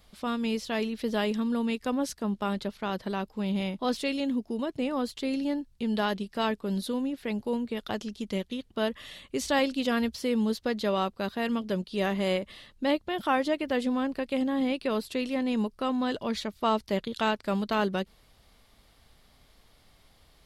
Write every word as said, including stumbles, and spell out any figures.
रफ़ा में इसराइली फ़िज़ाई हमलों में कम अज़ कम पाँच अफराद हलाक हुए हैं। ऑस्ट्रेलियन हुकूमत ने ऑस्ट्रेलियन इमदादी कारकुन जोमी फ्रेंकोम के कत्ल की तहकीक पर इसराइल की जानिब से मुस्बत जवाब का खैर मकदम किया है। महकमा खारजा के तर्जुमान का कहना है कि ऑस्ट्रेलिया ने मुकम्मल और शफाफ तहकीकात का मुतालबा